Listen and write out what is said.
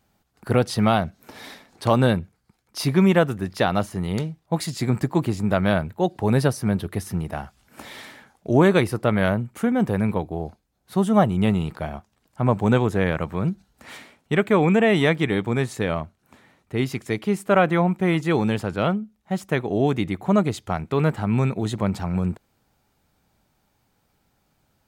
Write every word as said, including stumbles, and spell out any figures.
그렇지만 저는 지금이라도 늦지 않았으니 혹시 지금 듣고 계신다면 꼭 보내셨으면 좋겠습니다. 오해가 있었다면 풀면 되는 거고 소중한 인연이니까요. 한번 보내보세요, 여러분. 이렇게 오늘의 이야기를 보내주세요. 데이식스의 키스더라디오 홈페이지 오늘 사전 해시태그 오오디디 코너 게시판 또는 단문 오십 원, 장문